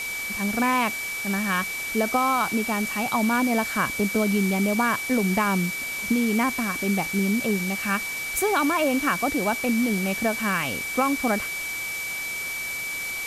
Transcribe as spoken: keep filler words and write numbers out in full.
ครั้งแรกนะคะแล้วก็มีการใช้อัลมาเนี่ยแหละค่ะเป็นตัวยืนยันได้ว่าหลุมดำนี่หน้าตาเป็นแบบนี้เองนะคะซึ่งอัลมาเองค่ะก็ถือว่าเป็นหนึ่งในเครือข่ายกล้องโทรทัศน์